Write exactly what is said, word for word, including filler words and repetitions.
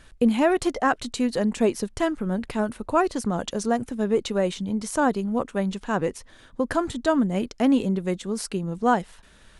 Inherited aptitudes and traits of temperament count for quite as much as length of habituation in deciding what range of habits will come to dominate any individual's scheme of life.